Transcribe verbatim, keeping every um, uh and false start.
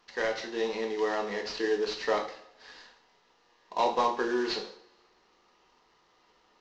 scratch or ding anywhere on the exterior of this truck. All bumpers